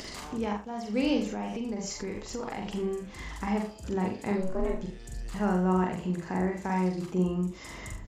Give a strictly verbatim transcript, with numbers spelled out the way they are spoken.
Yeah, plus Ray is writing the script, so I can I have like I'm gonna be her a lot. I can clarify everything.